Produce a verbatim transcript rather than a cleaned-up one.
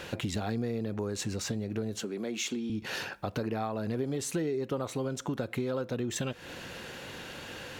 jaký zájmy, nebo jestli zase někdo něco vymýšlí a tak dále. Nevím, jestli je to na Slovensku taky, ale tady už se na...